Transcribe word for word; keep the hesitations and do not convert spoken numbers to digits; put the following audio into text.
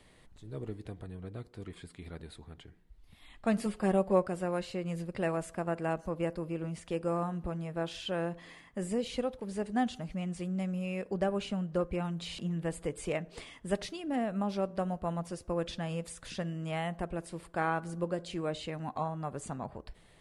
Dzień dobry, witam Panią redaktor i wszystkich radiosłuchaczy. Końcówka roku okazała się niezwykle łaskawa dla powiatu wieluńskiego, ponieważ ze środków zewnętrznych między innymi udało się dopiąć inwestycje. Zacznijmy może od Domu Pomocy Społecznej w Skrzynnie. Ta placówka wzbogaciła się o nowy samochód.